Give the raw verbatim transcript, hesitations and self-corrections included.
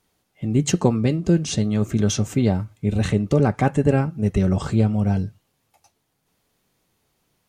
En dicho convento enseñó filosofía y regentó la cátedra de teología moral.